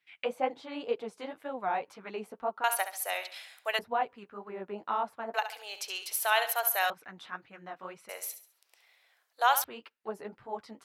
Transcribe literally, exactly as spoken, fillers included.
Essentially, it just didn't feel right to release a podcast episode when as white people we were being asked by the black community to silence ourselves and champion their voices. Last week was important